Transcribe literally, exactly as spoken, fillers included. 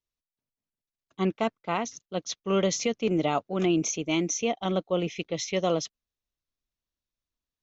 En cap cas l'exploració tindrà una incidència en la qualificació de les.